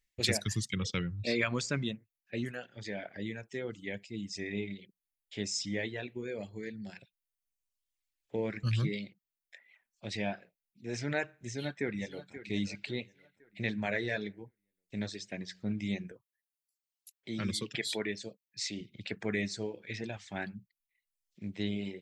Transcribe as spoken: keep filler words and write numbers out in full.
O Muchas sea, cosas que no eh, sabemos. digamos también, hay una, o sea, hay una teoría que dice de que sí hay algo debajo del mar, Ajá. porque, o sea, es una, es una teoría loca que dice que en el mar hay algo que nos están escondiendo A y que nosotros. por eso, sí, y que por eso es el afán